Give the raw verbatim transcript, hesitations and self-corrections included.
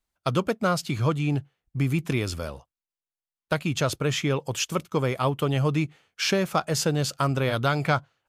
a do pätnástich hodín by vytriezvel. Taký čas prešiel od štvrtkovej autonehody šéfa es en es Andreja Danka